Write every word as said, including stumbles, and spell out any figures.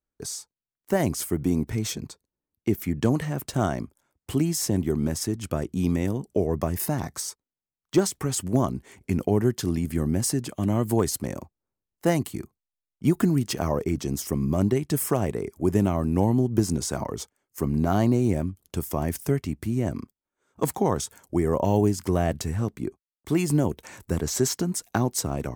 Thanks for being patient. If you don't have time, please send your message by email or by fax. Just press one in order to leave your message on our voicemail. Thank you. You can reach our agents from Monday to Friday within our normal business hours from nine a m to five thirty p m Of course, we are always glad to help you. Please note that assistance outside our